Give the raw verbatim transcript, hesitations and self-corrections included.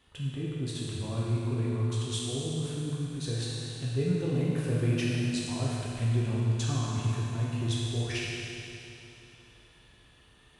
Temptate was to divide equally amongst us all the food we possessed, and then the length of each man's life depended on the time he could make his portion.